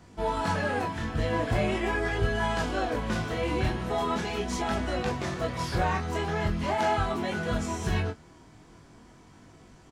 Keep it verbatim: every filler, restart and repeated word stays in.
They're hater and lover, they inform each other, attract and repel, make us sick.